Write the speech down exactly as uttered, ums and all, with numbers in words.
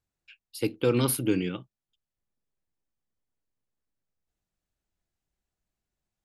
Sektör nasıl dönüyor?